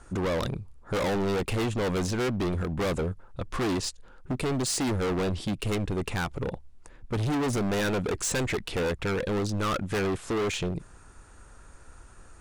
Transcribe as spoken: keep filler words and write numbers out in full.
dwelling, her only occasional visitor being her brother, a priest, who came to see her when he came to the capital. But he was a man of eccentric character and was not very flourishing